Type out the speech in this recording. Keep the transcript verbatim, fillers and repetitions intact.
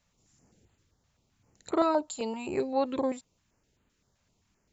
кракен и его друзья.